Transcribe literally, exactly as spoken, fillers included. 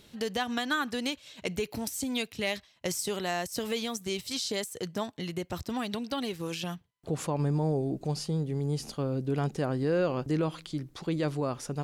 de Darmanin a donné des consignes claires sur la surveillance des fichiers dans les départements et donc dans les Vosges. Conformément aux consignes du ministre de l'Intérieur, dès lors qu'il pourrait y avoir, ça n'a